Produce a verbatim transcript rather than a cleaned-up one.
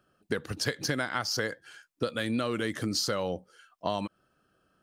They're protecting an asset that they know they can sell. Um,